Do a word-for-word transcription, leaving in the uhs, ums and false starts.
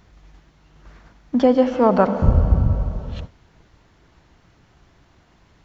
дядя федор